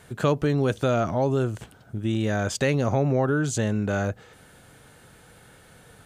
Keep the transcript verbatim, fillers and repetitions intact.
coping with uh, all of the uh, staying at home orders and uh,